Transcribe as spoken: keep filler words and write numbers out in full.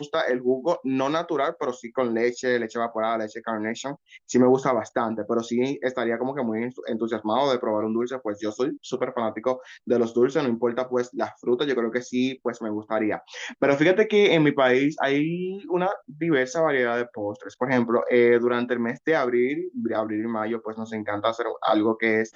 gusta el jugo no natural, pero sí con leche, leche evaporada, leche Carnation. Sí me gusta bastante, pero sí estaría como que muy entusiasmado de probar un dulce. Pues yo soy súper fanático de los dulces, no importa pues las frutas, yo creo que sí, pues me gustaría. Pero fíjate que en mi país hay una diversa variedad de postres. Por ejemplo, eh, durante el mes de abril, de abril y mayo, pues nos encanta hacer algo que es